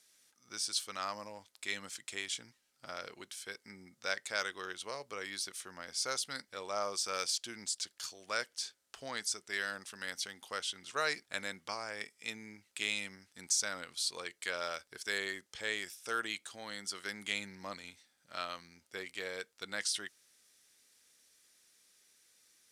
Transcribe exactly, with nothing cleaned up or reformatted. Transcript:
this is phenomenal. Gamification. Uh, it would fit in that category as well, but I use it for my assessment. It allows uh, students to collect points that they earn from answering questions right, and then buy in-game incentives. Like uh, if they pay thirty coins of in-game money, um, they get the next three